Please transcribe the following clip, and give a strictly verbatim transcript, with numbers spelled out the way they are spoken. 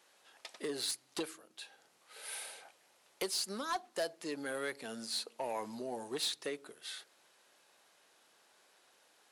is different. It's not that the Americans are more risk takers.